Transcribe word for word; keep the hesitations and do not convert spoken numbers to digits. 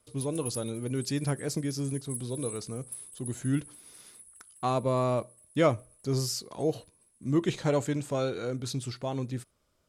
Besonderes sein. Wenn du jetzt jeden Tag essen gehst, ist es nichts mehr Besonderes, ne? So gefühlt. Aber ja, das ist auch Möglichkeit auf jeden Fall, ein bisschen zu sparen und die